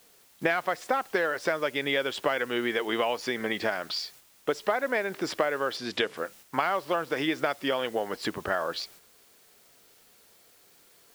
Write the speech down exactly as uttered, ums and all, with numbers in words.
Now, if I stop there, it sounds like any other Spider movie that we've all seen many times. But Spider-Man Into the Spider-Verse is different. Miles learns that he is not the only one with superpowers.